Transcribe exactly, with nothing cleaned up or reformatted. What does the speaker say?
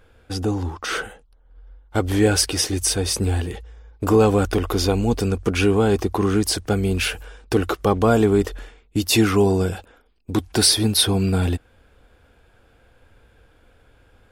гораздо лучше. Обвязки с лица сняли, голова только замотана, подживает и кружится поменьше, только побаливает и тяжелая, будто свинцом налит.